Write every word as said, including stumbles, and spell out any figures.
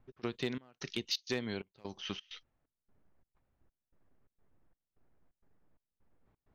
Proteinimi artık yetiştiremiyorum tavuksuz.